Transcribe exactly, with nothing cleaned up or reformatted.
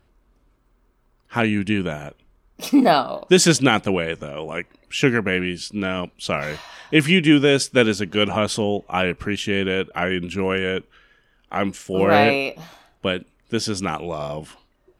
how you do that. No. This is not the way, though. Like, sugar babies, no, sorry. If you do this, that is a good hustle. I appreciate it. I enjoy it. I'm for right. it. But this is not love.